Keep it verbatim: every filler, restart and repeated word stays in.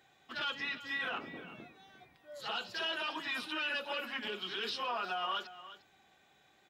Utatitira. Sachana kuti iswele confidence zveshwana.